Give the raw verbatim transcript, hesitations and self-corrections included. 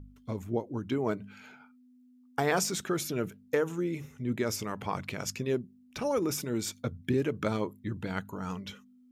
of what we're doing. I asked this, Kirsten, of every new guest on our podcast. Can you tell our listeners a bit about your background?